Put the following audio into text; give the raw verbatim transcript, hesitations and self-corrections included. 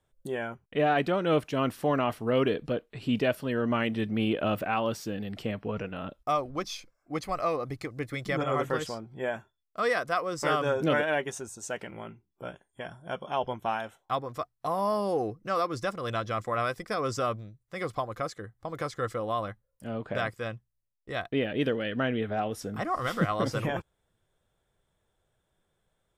Yeah. Yeah, I don't know if John Fornoff wrote it, but he definitely reminded me of Allison in Camp Wodenut. Oh, which which one? Oh, Between Camp no, and a Hard Place? The first one, yeah. Oh, yeah, that was... Um, the, no, I guess it's the second one, but yeah, album five. Album five. Oh, no, that was definitely not John Fornoff. I think that was um, I think it was Paul McCusker. Paul McCusker or Phil Lawler. Oh, okay. Back then. Yeah. Yeah, either way, it reminded me of Allison. I don't remember Allison. Yeah.